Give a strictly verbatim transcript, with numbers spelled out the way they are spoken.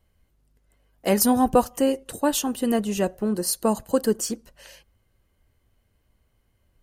Elles ont remporté trois championnats du Japon de sport prototype.